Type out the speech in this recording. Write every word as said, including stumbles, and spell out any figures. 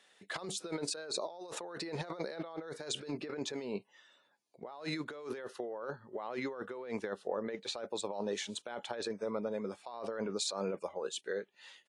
He comes to them and says, all authority in heaven and on earth has been given to me. While you go, therefore, while you are going, therefore, make disciples of all nations, baptizing them in the name of the Father, and of the Son, and of the Holy Spirit,